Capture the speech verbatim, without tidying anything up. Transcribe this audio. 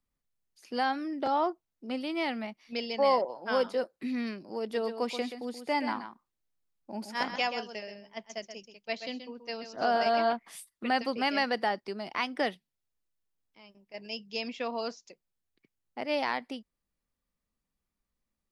Slum dog millionaire में वो millionaire, वो हाँ। जो वो जो जो क्वेश्चंस क्वेश्चंस पूछते हैं पूछते हैं ना ना, उसका हाँ, क्या बोलते हैं? अच्छा ठीक है, क्वेश्चन पूछते हैं उसको होता है क्या? अ, फिर मैं तो पू- ठीक मैं है। मैं बताती हूँ, मैं एंकर। एंकर नहीं, गेम शो होस्ट। अरे यार ठीक।